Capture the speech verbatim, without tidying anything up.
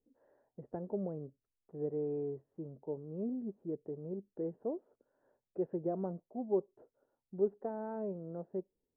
están como entre cinco mil y siete mil pesos, que se llaman Cubot. Busca en no sé